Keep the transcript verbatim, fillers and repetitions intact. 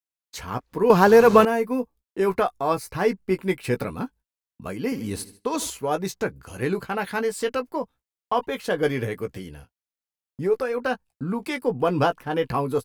छाप्रो हालेर बनाएको एउटा अस्थायी पिकनिक क्षेत्रमा मैले यस्तो स्वादिष्ट घरेलु खाना खाने सेटअपको अपेक्षा गरिरहेको थिइनँ। यो त एउटा लुकेको बनभात खाने ठाउँ जस्तो!